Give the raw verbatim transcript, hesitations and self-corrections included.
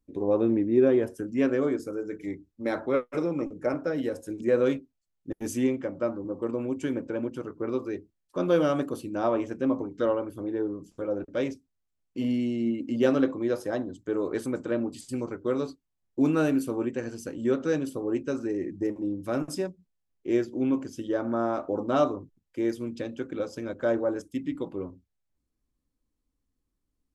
probado en mi vida y hasta el día de hoy, o sea, desde que me acuerdo me encanta y hasta el día de hoy me sigue encantando. Me acuerdo mucho y me trae muchos recuerdos de cuando mi mamá me cocinaba y ese tema, porque claro, ahora mi familia vive fuera del país y, y ya no le he comido hace años, pero eso me trae muchísimos recuerdos. Una de mis favoritas es esa y otra de mis favoritas de, de mi infancia es uno que se llama hornado, que es un chancho que lo hacen acá, igual es típico, pero